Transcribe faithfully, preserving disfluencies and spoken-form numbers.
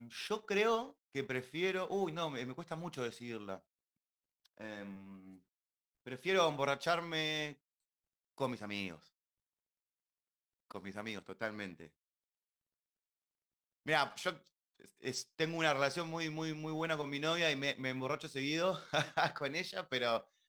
Yo creo que prefiero. Uy, no, me, me cuesta mucho decidirla. Em, prefiero emborracharme con mis amigos. Con mis amigos, totalmente. Mira, yo es- tengo una relación muy, muy, muy buena con mi novia y me, me emborracho seguido con ella, pero